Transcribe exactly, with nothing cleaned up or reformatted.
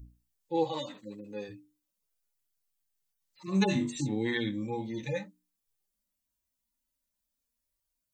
또 하나 있는데 삼백육십오 일 묘목이 대